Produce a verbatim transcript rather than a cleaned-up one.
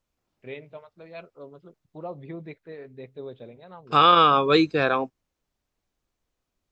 Train का मतलब यार अ, मतलब पूरा व्यू देखते देखते हुए चलेंगे ना हम लोग। हाँ वही कह रहा हूँ।